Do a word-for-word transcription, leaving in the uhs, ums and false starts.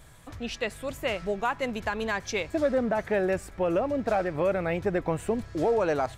Niște surse bogate în vitamina C. Să vedem dacă le spălăm într-adevăr înainte de consum. Ouăle la